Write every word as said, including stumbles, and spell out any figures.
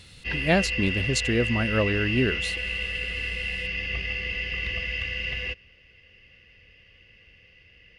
He asked me the history of my earlier years.